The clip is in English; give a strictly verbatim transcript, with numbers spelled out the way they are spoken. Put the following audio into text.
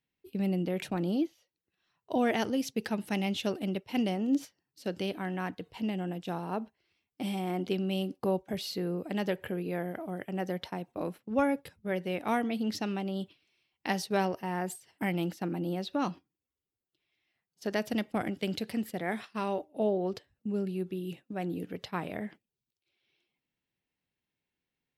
even in their twenties, or at least become financial independent so they are not dependent on a job, and they may go pursue another career or another type of work where they are making some money as well as earning some money as well. So that's an important thing to consider. How old will you be when you retire?